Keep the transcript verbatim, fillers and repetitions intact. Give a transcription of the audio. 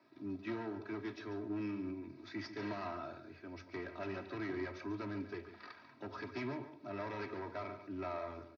Yo creo que he hecho un sistema, dijéramos que aleatorio y absolutamente objetivo a la hora de colocar la